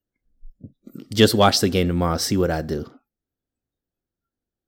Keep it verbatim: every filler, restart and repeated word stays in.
just watch the game tomorrow. See what I do.